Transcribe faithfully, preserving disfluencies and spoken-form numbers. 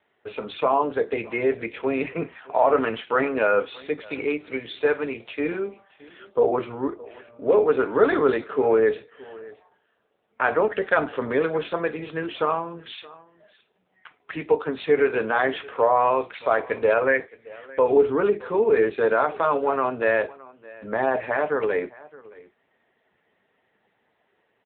some songs that they did between autumn and spring of sixty-eight through seventy-two. But was re what was it really, really cool is, I don't think I'm familiar with some of these new songs. People consider the nice prog, psychedelic. But what was really cool is that I found one on that Mad Hatter label.